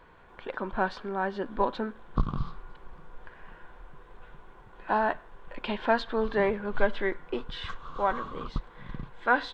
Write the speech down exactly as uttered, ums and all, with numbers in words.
Click on personalise at the bottom. Uh, okay, first we'll do, we'll go through each one of these. First